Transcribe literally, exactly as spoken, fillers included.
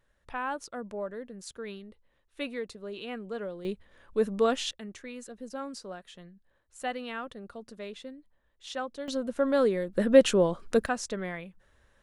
Paths are bordered and screened, figuratively and literally, with bush and trees of his own selection, setting out and cultivation, shelters of the familiar, the habitual, the customary.